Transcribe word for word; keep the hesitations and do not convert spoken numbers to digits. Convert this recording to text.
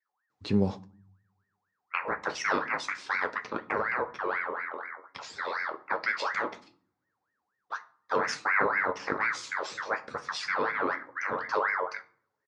Dis-moi.